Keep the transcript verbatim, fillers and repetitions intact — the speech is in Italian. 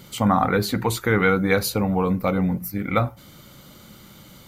personale si può scrivere di essere un volontario Mozilla?